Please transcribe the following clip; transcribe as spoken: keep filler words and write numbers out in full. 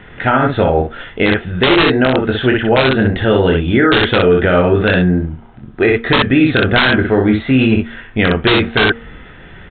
console. If they didn't know what the Switch was until a year or so ago, then it could be some time before we see, you know, big third